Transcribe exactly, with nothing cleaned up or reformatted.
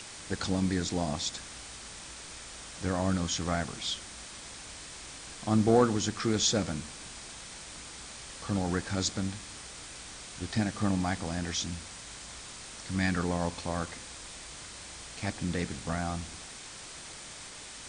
The Columbia's lost. There are no survivors. On board was a crew of seven. Colonel Rick Husband, Lieutenant Colonel Michael Anderson, Commander Laurel Clark, Captain David Brown,